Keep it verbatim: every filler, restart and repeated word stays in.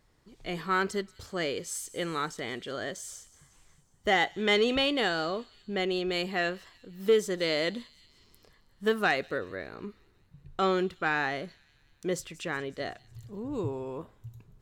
a haunted place in Los Angeles that many may know, many may have visited, the Viper Room, owned by Mister Johnny Depp. Ooh.